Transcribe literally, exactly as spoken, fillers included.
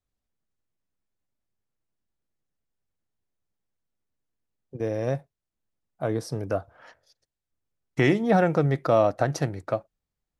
네, 알겠습니다. 개인이 하는 겁니까? 단체입니까?